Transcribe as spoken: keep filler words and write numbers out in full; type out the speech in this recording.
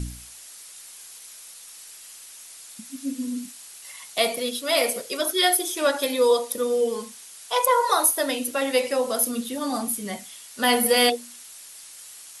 É triste mesmo. E você já assistiu aquele outro... Esse é romance também, você pode ver que eu gosto muito de romance, né? Mas é